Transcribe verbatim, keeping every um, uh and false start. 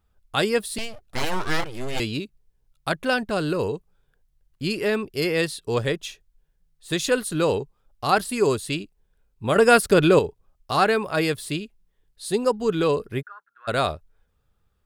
IFC IMR UAE, అట్లాంటాల్లో ఇఎంఎఎస్ఓహెచ్, Seychelles లో ఆర్సిఓసి, Madagascar లో ఆర్ఎంఐఎఫ్సి, Singapore లో రికాప్ ద్వారా